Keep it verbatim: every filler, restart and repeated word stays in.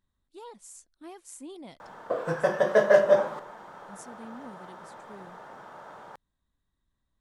Yes, I have seen it. And so they knew that it was true.